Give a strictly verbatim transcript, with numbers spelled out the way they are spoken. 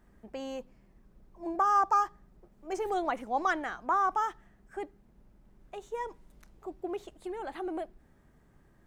ปีมึงบ้าปะไม่ใช่มึงหมายถึงว่ามันอะบ้าปะคือไอ้เหี้ยกูกูไม่คิดไม่ออกแล้วทำไมมึง